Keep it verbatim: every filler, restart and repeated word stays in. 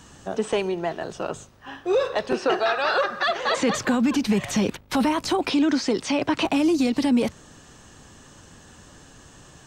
Ja. Det sagde min mand altså også. At du så godt ud. Sæt skub i dit vægttab. For hver to kilo, du selv taber, kan alle hjælpe dig med at